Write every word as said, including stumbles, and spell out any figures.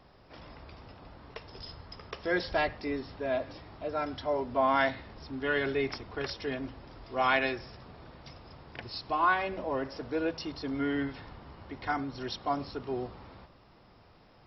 First fact is that, as I'm told by some very elite equestrian riders, the spine or its ability to move becomes responsible